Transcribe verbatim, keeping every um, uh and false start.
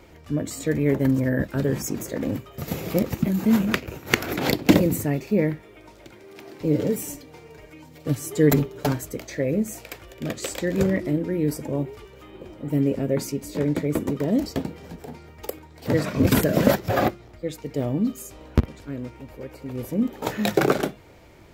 much sturdier than your other seed starting kit. And then inside here is the sturdy plastic trays, much sturdier and reusable than the other seed starting trays that you get. There's also, here's the domes, which I'm looking forward to using.